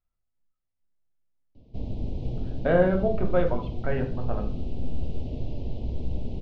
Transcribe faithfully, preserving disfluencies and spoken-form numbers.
آه، ممكن بقى يبقى مش مكيف مثلا.